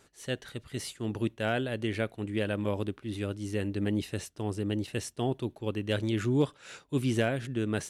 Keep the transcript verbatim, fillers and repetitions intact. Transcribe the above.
Cette répression brutale a déjà conduit à la mort de plusieurs dizaines de manifestants et manifestantes au cours des derniers jours, au visage de massacres